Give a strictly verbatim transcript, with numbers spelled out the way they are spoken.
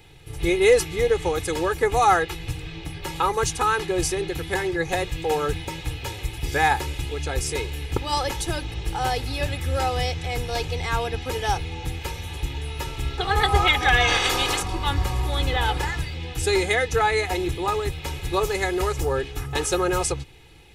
It is beautiful. It's a work of art. How much time goes into preparing your head for that, which I see? Well, it took a year to grow it and like an hour to put it up. Someone has a hairdryer and you just keep on pulling it up. So you hair dry it and you blow it, blow the hair northward, and someone else